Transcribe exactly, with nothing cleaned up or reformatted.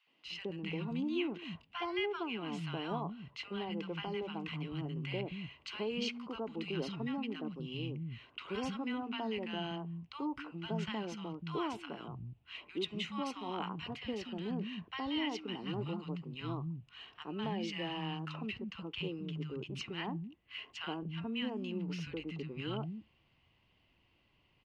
주셨는데 현미님 빨래방에 왔어요. 주말에도 빨래방 다녀왔는데 저희 식구가 모두 여섯 명이다 보니 돌아서면 빨래가 또 금방 쌓여서 또 왔어요. 요즘 추워서 아파트에서는 빨래하지 말라고 하거든요. 안마의자, 컴퓨터 게임기도 있지만 전 현미 언니 목소리 들으면